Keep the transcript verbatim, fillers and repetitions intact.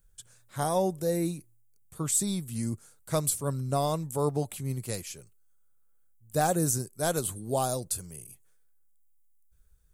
How they perceive you comes from nonverbal communication. That is that is wild to me.